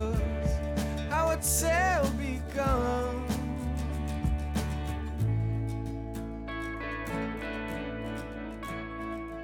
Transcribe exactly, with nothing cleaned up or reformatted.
how a tale begun.